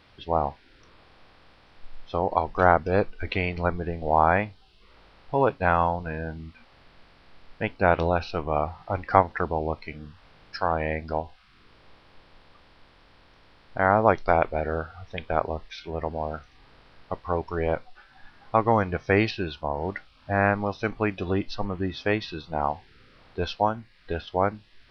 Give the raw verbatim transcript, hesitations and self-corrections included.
as well. So I'll grab it, again limiting Y, pull it down and make that a less of a uncomfortable looking triangle. I like that better. I think that looks a little more appropriate. I'll go into faces mode and we'll simply delete some of these faces now. This one, this one,